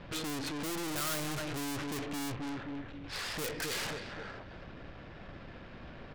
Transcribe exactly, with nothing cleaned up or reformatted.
verses forty-nine through fifty-six.